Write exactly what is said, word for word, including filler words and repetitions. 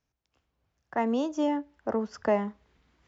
комедия русская